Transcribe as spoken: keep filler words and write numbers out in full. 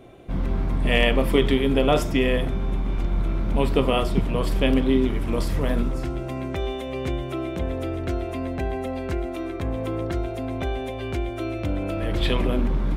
Uh, but for it to, in the last year, most of us, we've lost family, we've lost friends. They have children.